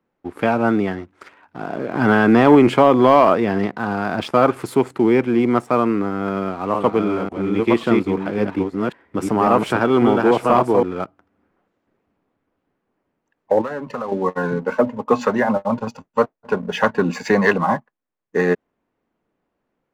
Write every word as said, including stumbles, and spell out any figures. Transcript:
وفعلا يعني آه، انا ناوي ان شاء الله يعني آه، اشتغل في سوفت وير ليه مثلا آه، علاقه بالكوميونيكيشنز والحاجات دي، بس ما اعرفش هل الموضوع صعب ولا لا. والله انت لو دخلت في القصه دي يعني لو انت استفدت بشهاده السي سي ان اي اللي معاك